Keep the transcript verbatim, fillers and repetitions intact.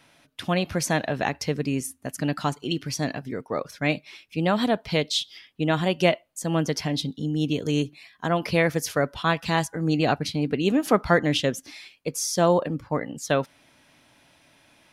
twenty percent of activities that's going to cost eighty percent of your growth, right? If you know how to pitch, you know how to get someone's attention immediately. I don't care if it's for a podcast or media opportunity, but even for partnerships, it's so important. So